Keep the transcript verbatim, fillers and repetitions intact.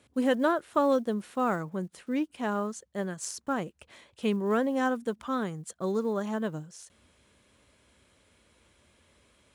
We had not followed them far when three cows and a spike came running out of the pines a little ahead of us.